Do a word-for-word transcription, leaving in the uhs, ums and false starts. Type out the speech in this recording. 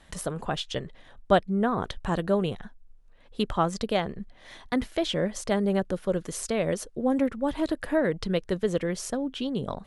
to some question, but not Patagonia. He paused again, and Fisher, standing at the foot of the stairs, wondered what had occurred to make the visitors so genial.